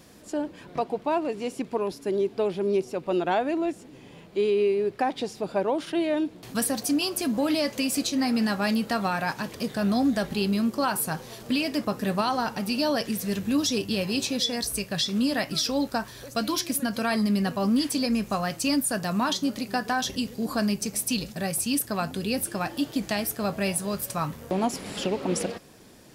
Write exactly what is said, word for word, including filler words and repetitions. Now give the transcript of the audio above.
Покупала здесь и просто не тоже мне все понравилось. И качество хорошее. В ассортименте более тысячи наименований товара от эконом до премиум-класса. Пледы, покрывала, одеяла из верблюжьей и овечьей шерсти, кашемира и шелка, подушки с натуральными наполнителями, полотенца, домашний трикотаж и кухонный текстиль российского, турецкого и китайского производства. У нас в широком ассортименте